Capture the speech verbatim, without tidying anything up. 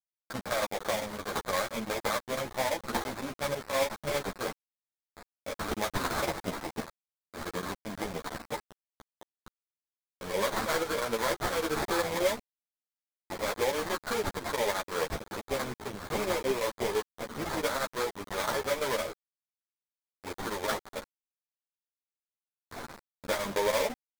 comparable phone with a store, and they got one call for the independent call negative. Every month is on the left side of the, on the right side of the steering wheel, you have only cruise control operation. Again, conveniently located and easy to operate with your eyes on the road with your right hand. Down below,